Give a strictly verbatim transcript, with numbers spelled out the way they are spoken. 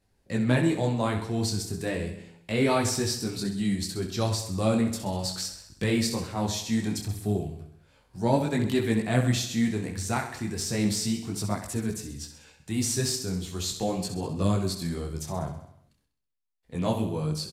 In many online courses today, A I systems are used to adjust learning tasks based on how students perform. Rather than giving every student exactly the same sequence of activities, these systems respond to what learners do over time. In other words,